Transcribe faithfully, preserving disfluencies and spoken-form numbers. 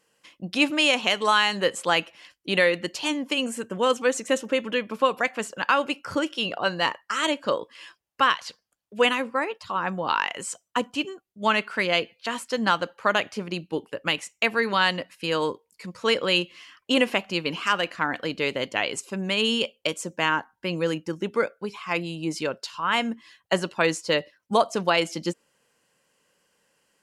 Give me a headline that's like, you know, the ten things that the world's most successful people do before breakfast, and I will be clicking on that article. But when I wrote TimeWise, I didn't want to create just another productivity book that makes everyone feel completely ineffective in how they currently do their days. For me, it's about being really deliberate with how you use your time, as opposed to lots of ways to just